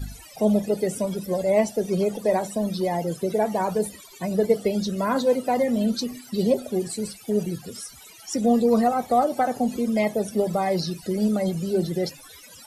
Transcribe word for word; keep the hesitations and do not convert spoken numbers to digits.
como proteção de florestas e recuperação de áreas degradadas, ainda depende majoritariamente de recursos públicos. Segundo o relatório, para cumprir metas globais de clima e biodiversidade,